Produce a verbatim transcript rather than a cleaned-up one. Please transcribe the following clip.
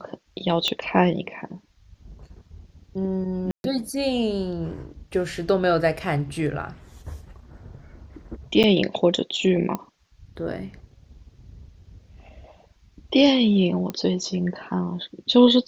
要去看一看。嗯，最近就是都没有在看剧了。电影或者剧吗？对，电影我最近看了什么？就是